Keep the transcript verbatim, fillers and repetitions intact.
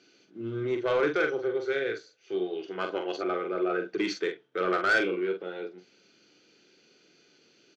Mi favorito de José José es su, su más famosa, la verdad, la del Triste, pero la nada del olvido también es...